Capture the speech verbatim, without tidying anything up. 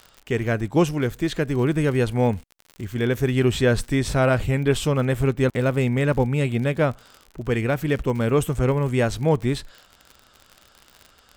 Και εργατικός βουλευτής κατηγορείται για βιασμό. Η φιλελεύθερη γερουσιαστής Σάρα Χέντερσον ανέφερε ότι έλαβε email από μια γυναίκα που περιγράφει λεπτομερώς τον φερόμενο βιασμό της,